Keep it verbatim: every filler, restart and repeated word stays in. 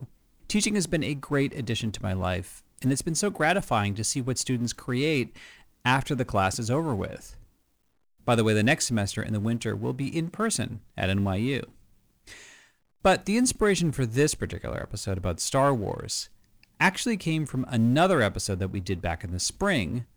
Teaching has been a great addition to my life, and it's been so gratifying to see what students create after the class is over with. By the way, the next semester in the winter will be in person at N Y U. But the inspiration for this particular episode about Star Wars actually came from another episode that we did back in the spring